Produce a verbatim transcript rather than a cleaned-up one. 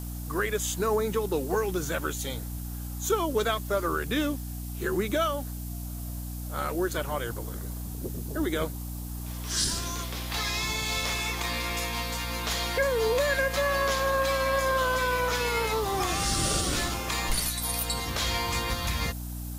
greatest snow angel the world has ever seen. So, without further ado, here we go. Uh, where's that hot air balloon? Here we go.